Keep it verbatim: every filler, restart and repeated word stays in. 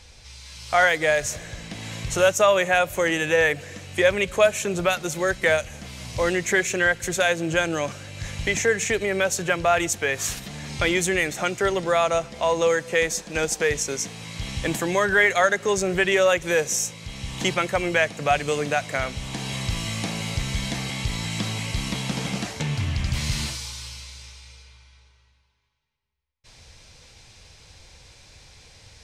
All right, guys. So that's all we have for you today. If you have any questions about this workout or nutrition or exercise in general, be sure to shoot me a message on BodySpace. My username is Hunter Labrada, all lowercase, no spaces. And for more great articles and video like this, keep on coming back to bodybuilding dot com.